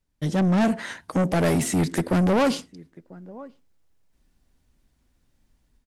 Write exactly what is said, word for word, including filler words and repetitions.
a llamar como para decirte cuándo voy.